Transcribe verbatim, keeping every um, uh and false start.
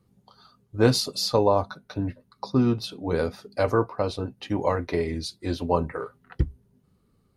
This salak concludes with "Ever present to our gaze is wonder".